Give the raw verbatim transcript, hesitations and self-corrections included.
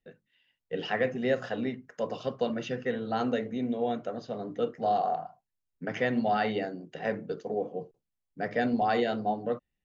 الحاجات اللي هي تخليك تتخطى المشاكل اللي عندك دي، ان هو انت مثلا تطلع مكان معين تحب تروحه، مكان معين ما عمرك